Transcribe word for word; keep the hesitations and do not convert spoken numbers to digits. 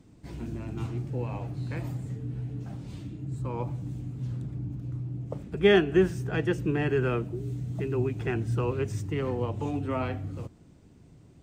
and then uh, you pull out. Okay, so again, this I just made it uh, in the weekend, so it's still uh, bone dry. So